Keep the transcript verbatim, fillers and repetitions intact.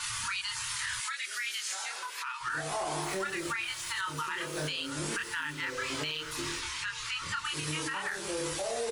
greatest, we're the greatest superpower. We're the greatest in a lot of things, but not everything. So things that we can do better.